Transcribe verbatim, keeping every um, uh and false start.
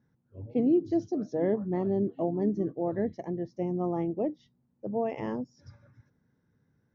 Can you just observe men and omens in order to understand the language? The boy asked.